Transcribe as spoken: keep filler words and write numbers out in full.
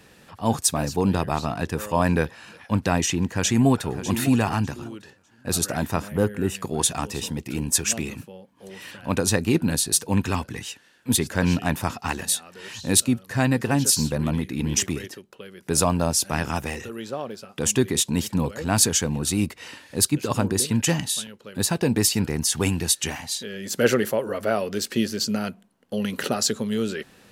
Auch zwei wunderbare alte Freunde und Daishin Kashimoto und viele andere. Es ist einfach wirklich großartig, mit ihnen zu spielen. Und das Ergebnis ist unglaublich. Sie können einfach alles. Es gibt keine Grenzen, wenn man mit ihnen spielt. Besonders bei Ravel. Das Stück ist nicht nur klassische Musik, es gibt auch ein bisschen Jazz. Es hat ein bisschen den Swing des Jazz. Especially for Ravel, this piece is not only classical music.